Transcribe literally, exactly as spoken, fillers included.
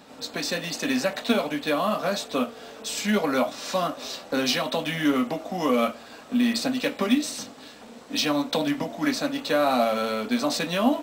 spécialistes et les acteurs du terrain restent sur leur faim. Euh, j'ai entendu euh, beaucoup euh, les syndicats de police, j'ai entendu beaucoup les syndicats euh, des enseignants.